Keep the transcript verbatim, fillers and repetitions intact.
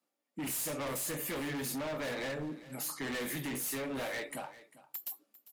Il s'avançait furieusement vers elle lorsque la vue d'Étienne l'arrêta.